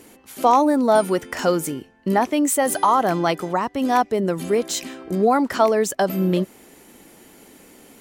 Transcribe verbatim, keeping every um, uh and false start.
Fall in love with cozy. Nothing says autumn like wrapping up in the rich, warm colors of mink.